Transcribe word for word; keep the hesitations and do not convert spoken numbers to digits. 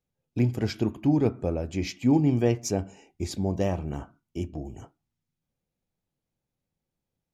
L'infrastructura per la gestiun invezza es moderna e buna.